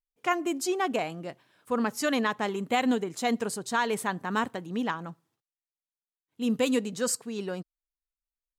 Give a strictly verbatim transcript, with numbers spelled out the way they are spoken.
Candeggina Gang, formazione nata all'interno del Centro Sociale Santa Marta di Milano. L'impegno di Gio Squillo in